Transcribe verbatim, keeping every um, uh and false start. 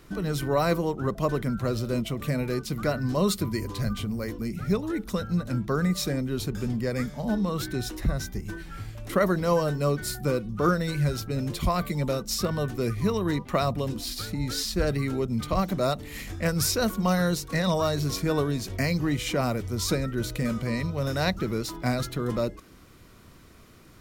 And his rival Republican presidential candidates have gotten most of the attention lately. Hillary Clinton and Bernie Sanders have been getting almost as testy. Trevor Noah notes that Bernie has been talking about some of the Hillary problems he said he wouldn't talk about, and Seth Meyers analyzes Hillary's angry shot at the Sanders campaign when an activist asked her about